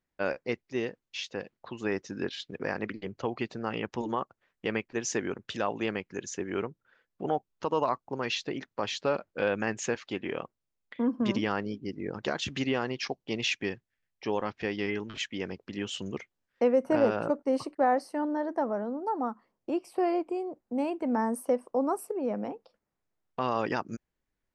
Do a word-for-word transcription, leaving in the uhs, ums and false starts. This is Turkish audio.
e, etli işte kuzu etidir veya ne bileyim tavuk etinden yapılma yemekleri seviyorum. Pilavlı yemekleri seviyorum. Bu noktada da aklıma işte ilk başta e, mensef geliyor. Hı hı. Biryani geliyor. Gerçi biryani çok geniş bir coğrafyaya yayılmış bir yemek biliyorsundur. Evet, E, evet, çok değişik versiyonları da var onun ama ilk söylediğin neydi, mensef? O nasıl bir yemek? aa, ya